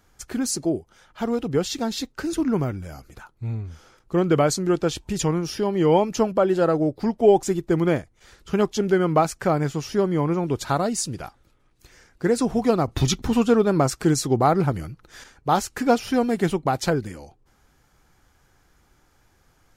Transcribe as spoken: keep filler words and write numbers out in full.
마스크를 쓰고 하루에도 몇 시간씩 큰 소리로 말을 해야 합니다. 음. 그런데 말씀드렸다시피 저는 수염이 엄청 빨리 자라고 굵고 억세기 때문에 저녁쯤 되면 마스크 안에서 수염이 어느 정도 자라 있습니다. 그래서 혹여나 부직포 소재로 된 마스크를 쓰고 말을 하면 마스크가 수염에 계속 마찰되어